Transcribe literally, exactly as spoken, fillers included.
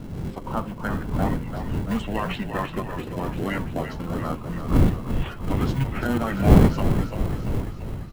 Having climate climate, this will actually back up the land flights and all that. Well, this new paradigm model is always